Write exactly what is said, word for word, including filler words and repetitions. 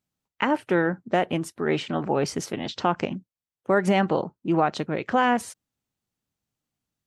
after that inspirational voice has finished talking. For example, you watch a great class,